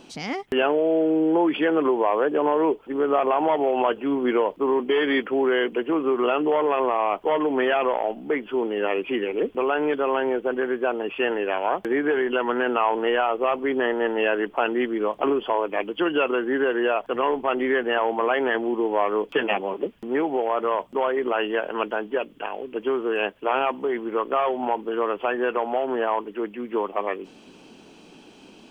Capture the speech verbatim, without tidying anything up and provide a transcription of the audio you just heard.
ရှင်ရန်ကုန်လို့ရှင်းတယ်လို့ပါပဲကျွန်တော်တို့ဒီဘက်လမ်းမပေါ်မှာကျူးပြီးတော့သူတို့တဲတွေထိုးတယ်တချို့ဆိုလမ်းသွားလမ်းလာသွားလို့မရတော့အောင်ပိတ်ဆို့နေတာရှိတယ်လေဒလိုင်းငယ်ဒလိုင်းငယ်စတဲ့ကြနဲ့ရှင်းနေတာပါဈေးတွေလည်းမနဲ့အောင်နေရာအစားပေးနိုင်တဲ့နေရာတွေဖန်တီးပြီးတော့အဲ့လိုဆောင်ရတာတချို့ကြလည်းဈေးတွေကကျွန်တော်တို့ဖန်တီးတဲ့နေရာကိုမလိုက်နိုင်ဘူးလို့ပါလို့ရှင်းတာပေါ့လေမြို့ပေါ်ကတော့တွားရေးလာရအမတန်ကြက်တာတချို့ဆိုရင်လမ်းကပိတ်ပြီးတော့ကားမှပြီးတော့ဆိုင်ကယ်တော့မောင်းမရအောင်တချို့ကျူးကျော်ထားတာ